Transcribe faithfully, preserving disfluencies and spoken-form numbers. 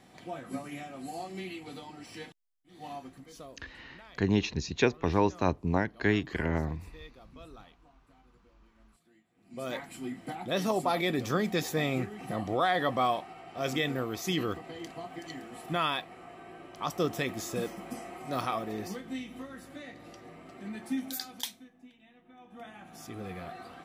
Конечно, сейчас, пожалуйста, однако игра. But let's hope I get to drink this thing and brag about us getting a receiver. Not, I'll still take a sip. Know how it is. With the first pick in the two thousand fifteen N F L draft. See what they got.